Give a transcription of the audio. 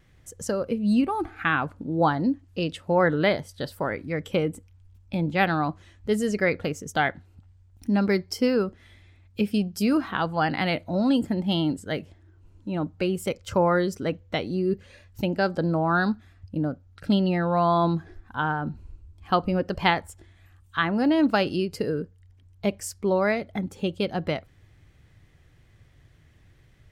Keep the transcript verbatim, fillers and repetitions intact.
So if you don't have one, a chore list just for your kids in general, this is a great place to start. Number two, if you do have one and it only contains like, you know, basic chores like that you think of the norm, you know, cleaning your room, um, helping with the pets, I'm going to invite you to explore it and take it a bit